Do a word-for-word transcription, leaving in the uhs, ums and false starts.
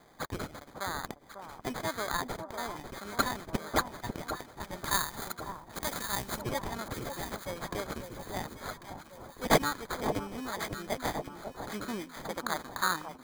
abroad, and several acts of violence from time to time have been passed, at times to the penalties that they did possess, which notwithstanding numerous convictions and claims to the present time